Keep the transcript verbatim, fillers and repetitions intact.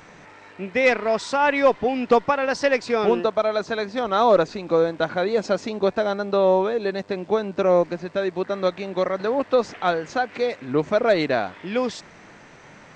de Rosario. Punto para la selección. Punto para la selección. Ahora cinco de ventaja. diez a cinco está ganando Bell en este encuentro que se está disputando aquí en Corral de Bustos. Al saque, Luz Ferreira. Luz